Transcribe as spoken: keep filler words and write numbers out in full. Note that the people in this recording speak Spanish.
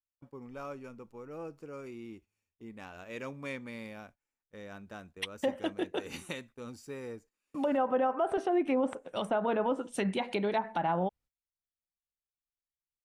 por un lado, yo ando por otro y, y nada, era un meme eh, andante, básicamente. Entonces... Bueno, pero más allá de que vos, o sea, bueno, vos sentías que no eras para vos,